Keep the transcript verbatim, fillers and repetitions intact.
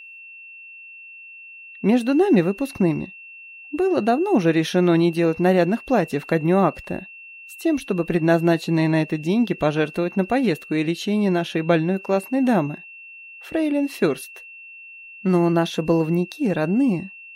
Между нами, выпускными, было давно уже решено не делать нарядных платьев ко дню акта, с тем, чтобы предназначенные на это деньги пожертвовать на поездку и лечение нашей больной классной дамы, фрейлин Фёрст. Но наши баловники, родные,